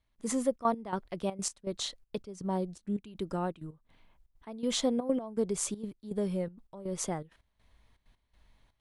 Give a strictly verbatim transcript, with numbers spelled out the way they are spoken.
This is the conduct against which it is my duty to guard you, and you shall no longer deceive either him or yourself.